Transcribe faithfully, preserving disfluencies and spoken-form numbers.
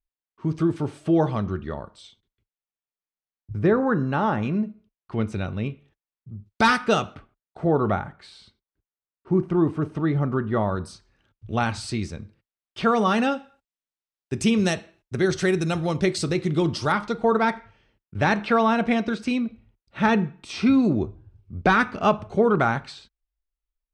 who threw for four hundred yards. There were nine, coincidentally, backup quarterbacks who threw for three hundred yards last season. Carolina, the team that the Bears traded the number one pick so they could go draft a quarterback, that Carolina Panthers team had two backup quarterbacks